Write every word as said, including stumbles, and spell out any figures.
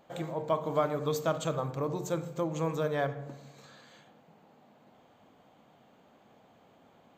w jakim opakowaniu dostarcza nam producent to urządzenie.